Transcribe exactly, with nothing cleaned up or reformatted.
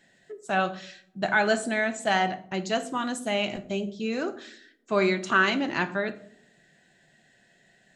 So the, our listener said, I just want to say a thank you for your time and effort